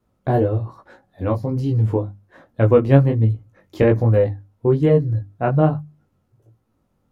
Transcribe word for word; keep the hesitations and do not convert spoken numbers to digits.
Alors, elle entendit une voix, la voix bien-aimée, qui répondait: « Ho yen, ama!